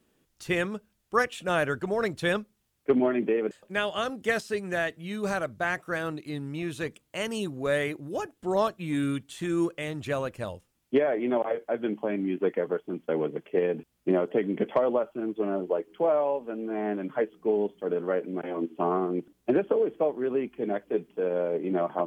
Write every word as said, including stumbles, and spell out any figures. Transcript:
Tim Brettschneider. Good morning, Tim. Good morning, David. Now, I'm guessing that you had a background in music anyway. What brought you to Angelic Health? Yeah, you know, I, I've been playing music ever since I was a kid. You know, taking guitar lessons when I was like twelve, and then in high school started writing my own songs. And just always felt really connected to, you know, how